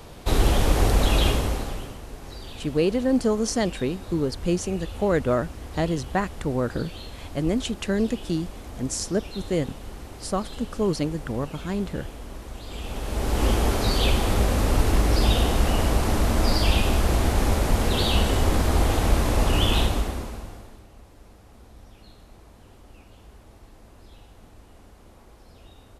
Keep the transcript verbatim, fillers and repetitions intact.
She waited until the sentry, who was pacing the corridor, had his back toward her, and then she turned the key and slipped within, softly closing the door behind her.